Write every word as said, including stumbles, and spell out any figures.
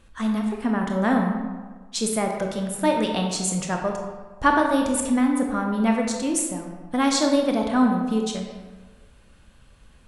I never come out alone, she said, looking slightly anxious and troubled. Papa laid his commands upon me never to do so, but I shall leave it at home in future.